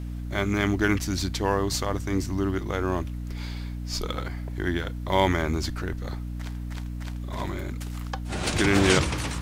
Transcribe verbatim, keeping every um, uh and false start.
and then we'll get into the tutorial side of things a little bit later on. So here we go. Oh man, there's a creeper. Oh man, get in here.